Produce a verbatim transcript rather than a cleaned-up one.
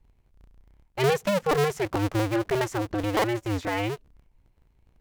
En este informe se concluyó que las autoridades de Israel